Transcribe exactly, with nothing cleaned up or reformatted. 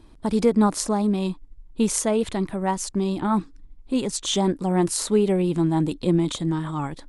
But he did not slay me. He saved and caressed me. Ah, he is gentler and sweeter even than the image in my heart.